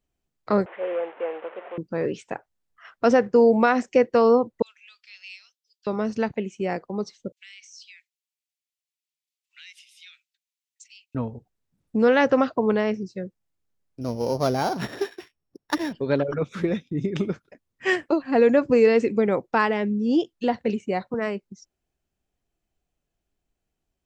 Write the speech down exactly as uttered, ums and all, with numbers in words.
Ok, entiendo tu punto de vista. O sea, tú más que todo, por lo que veo, tú tomas la felicidad como si fuera una decisión. Una decisión. Sí. No, No la tomas como una decisión. no, ojalá, ojalá uno pudiera decirlo. Ojalá uno pudiera decir, bueno, para mí la felicidad es una decisión.